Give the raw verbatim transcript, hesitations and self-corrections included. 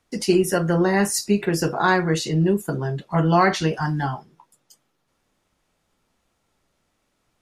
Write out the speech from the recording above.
The identities of the last speakers of Irish in Newfoundland are largely unknown.